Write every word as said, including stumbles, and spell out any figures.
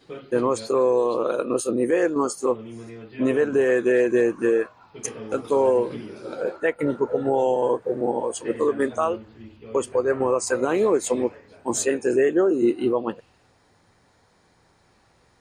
de nuestro, nuestro nivel, nuestro nivel de, de, de, de tanto técnico como, como sobre todo mental, pues podemos hacer daño y somos conscientes de ello y, y vamos allá.